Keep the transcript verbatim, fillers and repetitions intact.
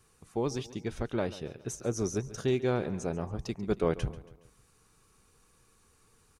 Vorsichtige Vergleiche ist also Sinnträger in seiner heutigen Bedeutung.